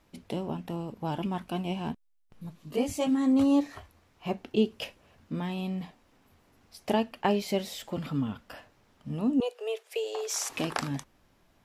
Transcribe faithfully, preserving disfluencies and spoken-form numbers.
Ito wanto warmarkan ya. Deze manier heb ik mijn strijkijzers schoongemaakt. Nu niet meer vies. Kijk maar.